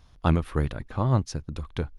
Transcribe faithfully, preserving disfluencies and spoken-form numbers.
"I'm afraid I can't," said the doctor.